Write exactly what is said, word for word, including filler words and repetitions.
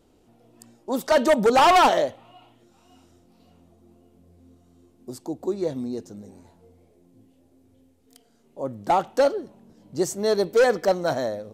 उसका जो बुलावा है उसको कोई अहमियत नहीं है। और डॉक्टर जिसने रिपेयर करना है